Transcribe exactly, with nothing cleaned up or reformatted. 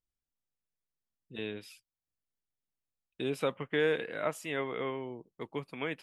Isso. Isso é porque, assim, eu, eu, eu curto muito.